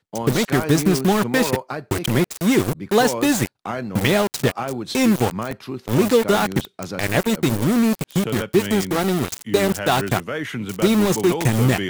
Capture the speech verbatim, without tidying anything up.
On to make Sky your business News more efficient, which makes you less busy. I know mail check, I would invoice, my truth legal documents, and everything you need to keep so your business running with stamps dot com. Seamlessly connect